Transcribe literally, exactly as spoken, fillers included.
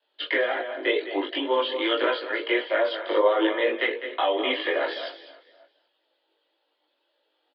de cultivos y otras riquezas probablemente auríferas.